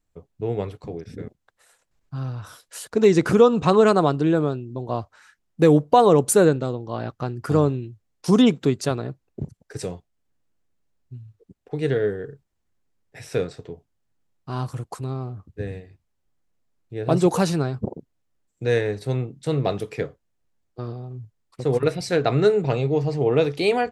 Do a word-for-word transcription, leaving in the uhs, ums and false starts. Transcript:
너무 만족하고 있어요. 아, 근데 이제 그런 방을 하나 만들려면 뭔가 내 옷방을 없애야 된다던가 약간 아, 그런 불이익도 있잖아요. 그죠. 음. 포기를 했어요, 저도. 아, 그렇구나. 네. 이게 사실, 만족하시나요? 네, 전, 전 만족해요. 아, 저 원래 그렇구나. 사실 남는 방이고, 사실 원래도 게임할